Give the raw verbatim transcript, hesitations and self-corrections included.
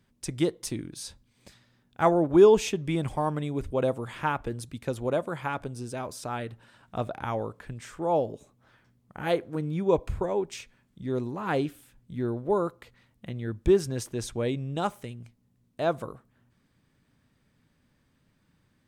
to get tos. Our will should be in harmony with whatever happens, because whatever happens is outside of our control, right? When you approach your life, your work, and your business this way, nothing ever